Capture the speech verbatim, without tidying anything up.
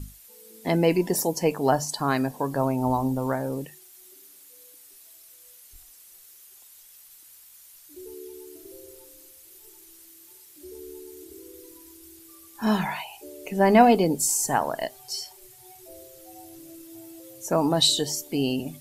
And maybe this will take less time if we're going along the road. Alright, because I know I didn't sell it. So it must just be